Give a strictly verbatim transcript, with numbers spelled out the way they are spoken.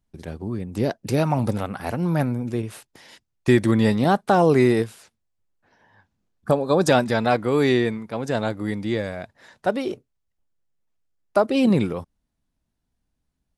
diraguin. Dia dia emang beneran Iron Man, Liv. Di dunia nyata, Liv. Kamu kamu jangan jangan raguin, kamu jangan raguin dia. Tapi tapi ini loh.